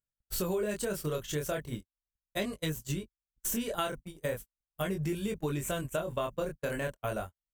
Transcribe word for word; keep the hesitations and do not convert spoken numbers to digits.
सोहळ्याच्या सुरक्षेसाठी N S G, C R P F आणि दिल्ली पोलिसांचा वापर करण्यात आला.